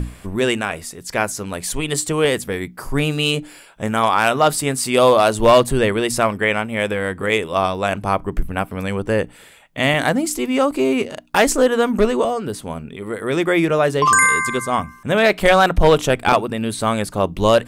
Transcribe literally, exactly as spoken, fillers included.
really nice. It's got some like sweetness to it. It's very creamy. You know, I love C N C O as well too. They really sound great on here. They're a great uh, Latin pop group if you're not familiar with it. And I think Stevie Aoki isolated them really well in this one. Really great utilization. It's a good song. And then we got Carolina Polachek out with a new song. It's called Blood